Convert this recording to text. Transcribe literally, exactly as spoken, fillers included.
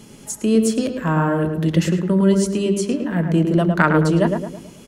দিয়েছি আর দুইটা শুকনো মরিচ দিয়েছি আর দিয়ে দিলাম কালো জিরা।